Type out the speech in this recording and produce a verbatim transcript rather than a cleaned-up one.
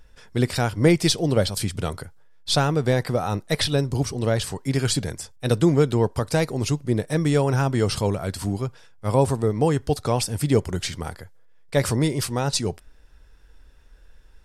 wil ik graag Metis Onderwijsadvies bedanken. Samen werken we aan excellent beroepsonderwijs voor iedere student. En dat doen we door praktijkonderzoek binnen mbo- en hbo-scholen uit te voeren, waarover we mooie podcast- en videoproducties maken. Kijk voor meer informatie op